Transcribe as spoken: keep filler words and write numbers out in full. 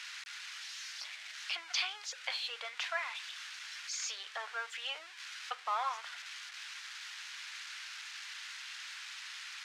Contains a hidden track. See overview above.